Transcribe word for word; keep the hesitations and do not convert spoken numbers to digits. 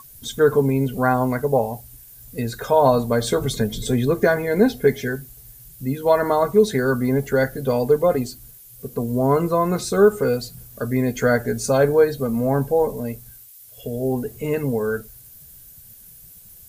spherical means round like a ball, is caused by surface tension. So you look down here in this picture, these water molecules here are being attracted to all their buddies, but the ones on the surface are being attracted sideways, but more importantly, pulled inward